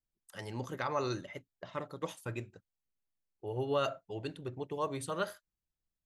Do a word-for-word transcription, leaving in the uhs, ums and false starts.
يعني المخرج عمل حت- حركه تحفه جدا، وهو وبنته بتموت وهو بيصرخ،